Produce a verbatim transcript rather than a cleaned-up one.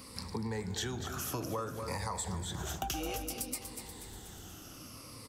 We make juke, footwork, and house music. Yeah.